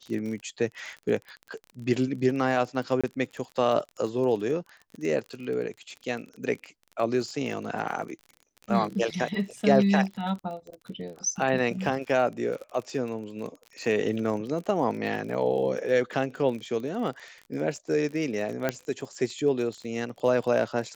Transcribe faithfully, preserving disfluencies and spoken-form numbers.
yirmi üçte böyle bir, birinin hayatına kabul etmek çok daha zor oluyor. Diğer türlü böyle küçükken direkt alıyorsun ya onu abi. Tamam gel gel gel daha fazla kuruyorsun. Aynen kanka diyor, atıyorsun omzunu şey elini omzuna, tamam yani o e, kanka olmuş oluyor ama üniversitede değil ya. Üniversitede çok seçici oluyorsun yani, kolay kolay arkadaşlık